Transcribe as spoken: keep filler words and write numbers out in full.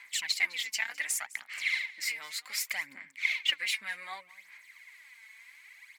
okolicznościami życia adresata. W związku z tym, żebyśmy mogli